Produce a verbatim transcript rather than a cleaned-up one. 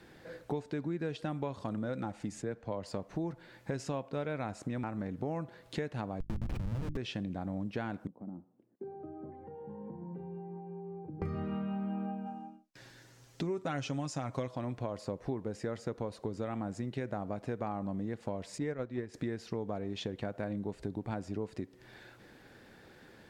گفتگویی داشتم با خانم نفیسه پارساپور، حسابدار رسمی در ملبورن، که توجه به شنیدن اون جلب میکنم. درود بر شما سرکار خانم پارساپور. بسیار سپاسگزارم از اینکه دعوت برنامه فارسی رادیو اس بی اس رو برای شرکت در این گفتگو پذیرفتید.